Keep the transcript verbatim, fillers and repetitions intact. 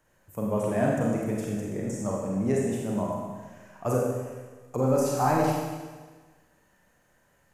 Von was lernt dann die künstliche Intelligenz noch, wenn wir es nicht mehr machen? Also, aber was ich eigentlich